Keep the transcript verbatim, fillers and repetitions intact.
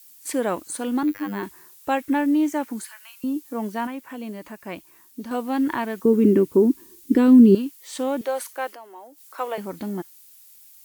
सोराव सलमान खानआ पार्टनारनि जाफुंसारनायनि रंजानाय फालिनो थाखाय धवन आरो गबिन्दखौ गावनि श' दस का दमआव खावलायहरदोंमोन।